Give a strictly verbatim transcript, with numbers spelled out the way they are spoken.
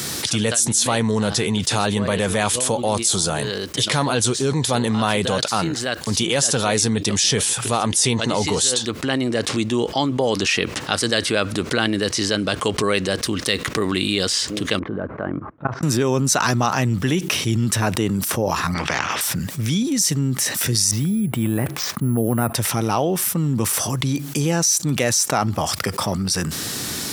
die letzten zwei Monate in Italien bei der Werft vor Ort zu sein. Ich kam also irgendwann im Mai dort an und die erste Reise mit dem Schiff war am zehnten August. Lassen Sie uns einmal einen Blick hinter den Vorhang werfen. Wie sind für Sie die letzten Monate verlaufen, bevor die ersten Gäste an Bord gekommen sind?